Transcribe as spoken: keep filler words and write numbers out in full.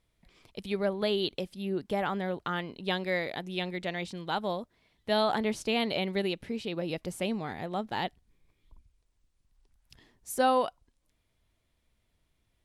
if you relate, if you get on their on younger uh, the younger generation level, they'll understand and really appreciate what you have to say more. I love that. So